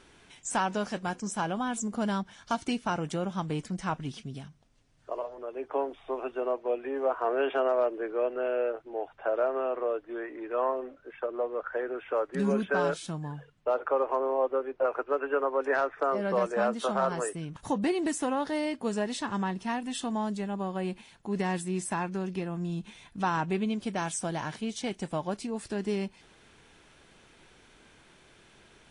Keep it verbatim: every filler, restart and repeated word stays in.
سردار خدمتتون سلام عرض میکنم. هفته فراجا رو هم بهتون تبریک میگم. سلام علیکم، صبح جناب عالی و همه شنوندگان محترم رادیو ایران، انشالله به خیر و شادی باشه. درود بر شما. سرکار خانم آدابی در خدمت جناب عالی هستم. ارادتمند شما هستیم. خب بریم به سراغ گزارش عملکرد شما جناب آقای گودرزی سردار گرامی و ببینیم که در سال اخیر چه اتفاقاتی افتاده.